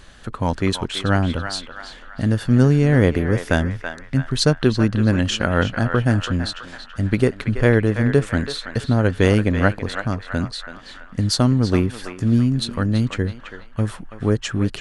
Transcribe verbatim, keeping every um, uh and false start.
difficulties which surround us, and a familiarity with them imperceptibly diminish our apprehensions and beget comparative indifference, if not a vague and reckless confidence, in some relief, the means or nature of which we